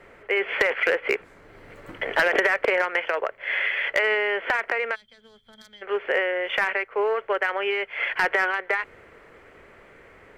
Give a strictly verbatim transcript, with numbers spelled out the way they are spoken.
صفر رسید، البته در تهران مهرآباد. سرتری مرکز استان هم امروز شهر کرد با دمای حداقل ده